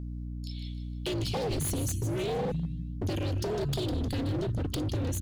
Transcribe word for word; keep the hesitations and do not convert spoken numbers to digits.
En Génesis, Rey derrotó a King ganando por quinta vez